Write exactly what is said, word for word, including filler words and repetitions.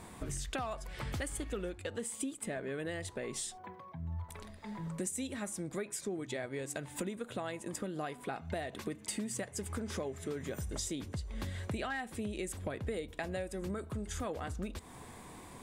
To start, let's take a look at the seat area in Airspace. The seat has some great storage areas and fully reclines into a lie flat bed with two sets of controls to adjust the seat. The I F E is quite big and there is a remote control as reach